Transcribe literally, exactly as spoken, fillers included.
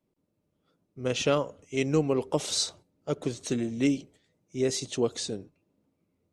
Maca yennum lqefṣ akked tlelli i as-yettwakksen.